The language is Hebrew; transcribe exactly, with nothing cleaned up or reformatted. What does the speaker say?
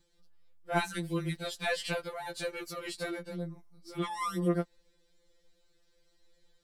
ואז הגבול מתשתש כשאת אומרת שבאמצעו להשתלט עלינו. זה לא גבול כזה.